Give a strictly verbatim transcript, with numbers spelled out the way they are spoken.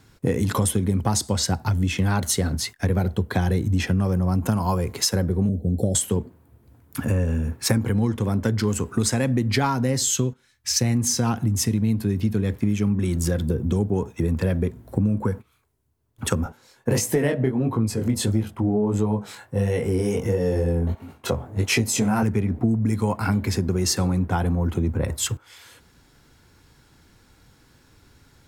eh, il costo del Game Pass possa avvicinarsi, anzi arrivare a toccare i diciannove virgola novantanove, che sarebbe comunque un costo eh, sempre molto vantaggioso. Lo sarebbe già adesso senza l'inserimento dei titoli Activision Blizzard, dopo diventerebbe comunque, insomma, resterebbe comunque un servizio virtuoso eh, e eh, insomma, eccezionale per il pubblico, anche se dovesse aumentare molto di prezzo.